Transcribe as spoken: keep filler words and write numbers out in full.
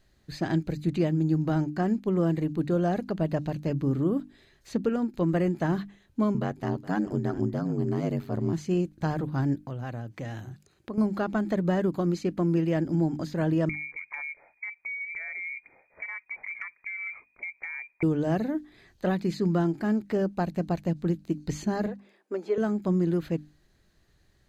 Perusahaan perjudian menyumbangkan puluhan ribu dolar kepada Partai Buruh sebelum pemerintah membatalkan undang-undang mengenai reformasi taruhan olahraga. Pengungkapan terbaru Komisi Pemilihan Umum Australia dolar telah disumbangkan ke partai-partai politik besar menjelang pemilu federal